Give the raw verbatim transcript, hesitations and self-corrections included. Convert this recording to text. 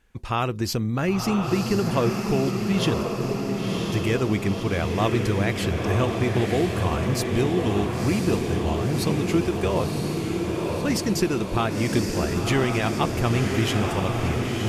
Part of this amazing beacon of hope called Vision. Together we can put our love into action to help people of all kinds build or rebuild their lives on the truth of God. Please consider the part you can play during our upcoming Vision-a-thon appeal.